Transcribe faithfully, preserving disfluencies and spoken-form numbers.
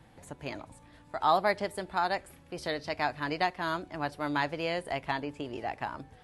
of panels. For all of our tips and products, be sure to check out Condi dot com and watch more of my videos at Condi T V dot com.